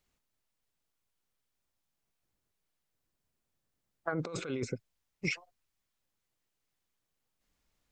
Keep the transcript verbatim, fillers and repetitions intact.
Están todos felices.